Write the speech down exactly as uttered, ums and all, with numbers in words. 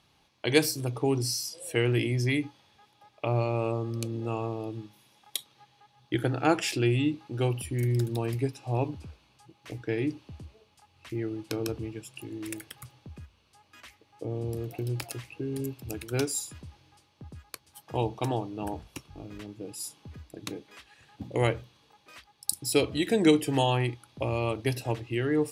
I guess the code is fairly easy. Um, um, you can actually go to my GitHub. Okay, here we go. Let me just do uh, like this. Oh, come on, no, I want this like that. All right, so you can go to my uh, GitHub here. You'll